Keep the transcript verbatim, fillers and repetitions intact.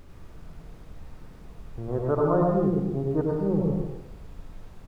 Не тормози, не терпи.